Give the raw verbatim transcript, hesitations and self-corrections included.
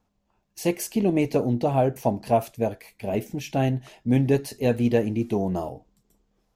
Sechs Kilometer unterhalb vom Kraftwerk Greifenstein mündet er wieder in die Donau.